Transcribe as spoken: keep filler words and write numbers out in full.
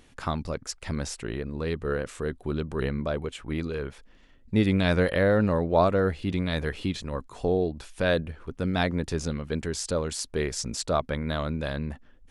complex chemistry and labor for equilibrium by which we live, needing neither air nor water, heeding neither heat nor cold, fed with the magnetism of interstellar space and stopping now and then,